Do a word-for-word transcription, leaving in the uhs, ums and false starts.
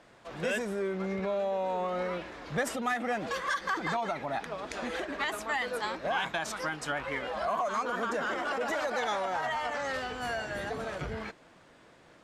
This is my best my friend. どうだこれ Best friends, huh? My best friends right here. あ、なんだこっちこっちやってかおい